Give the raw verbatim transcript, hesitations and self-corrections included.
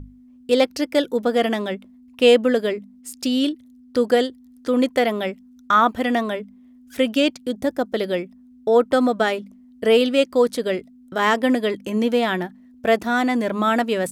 Electrical ഉപകരണങ്ങൾ, കേബിളുകൾ, steel, തുകൽ, തുണിത്തരങ്ങൾ, ആഭരണങ്ങൾ, ഫ്രിഗേറ്റ് യുദ്ധക്കപ്പലുകൾ, ഓട്ടോമൊബൈൽ, റെയിൽവേ കോച്ചുകൾ, വാഗണുകൾ എന്നിവയാണ് പ്രധാന നിർമ്മാണ വ്യവസായങ്ങൾ.